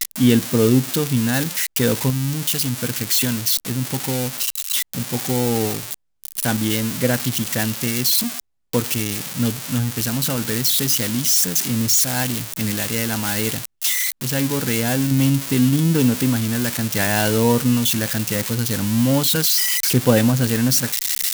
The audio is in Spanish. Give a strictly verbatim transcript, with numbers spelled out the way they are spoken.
y el producto final quedó con muchas imperfecciones. Es un poco, un poco también gratificante esto, porque nos, nos empezamos a volver especialistas en esta área, en el área de la madera. Es algo realmente lindo y no te imaginas la cantidad de adornos y la cantidad de cosas hermosas que podemos hacer en nuestra